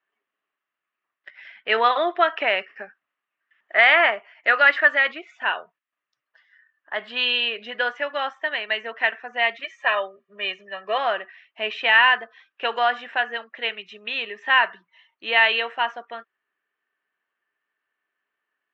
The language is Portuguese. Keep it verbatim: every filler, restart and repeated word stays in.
Eu amo panqueca. É, eu gosto de fazer a de sal. A de, de doce eu gosto também, mas eu quero fazer a de sal mesmo agora, recheada, que eu gosto de fazer um creme de milho, sabe? E aí eu faço a pan...